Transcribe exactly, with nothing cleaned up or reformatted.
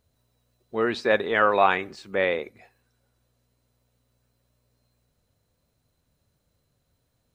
Where's that airline's bag?